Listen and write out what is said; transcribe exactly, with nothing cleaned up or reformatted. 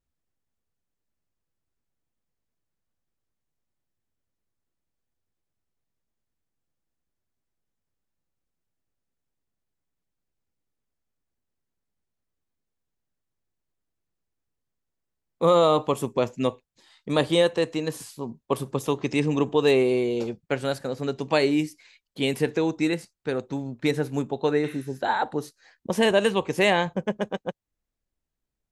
Ah, por supuesto, no. Imagínate, tienes, por supuesto que tienes un grupo de personas que no son de tu país, quieren serte útiles, pero tú piensas muy poco de ellos y dices, ah, pues, no sé, dales lo que sea.